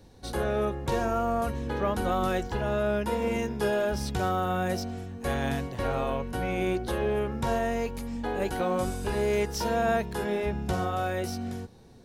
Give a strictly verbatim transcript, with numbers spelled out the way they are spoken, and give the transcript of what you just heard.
Look down from thy throne in the skies, and help me to make a complete sacrifice.